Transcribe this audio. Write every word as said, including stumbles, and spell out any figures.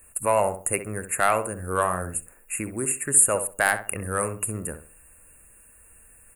Dval, taking her child in her arms, she wished herself back in her own kingdom.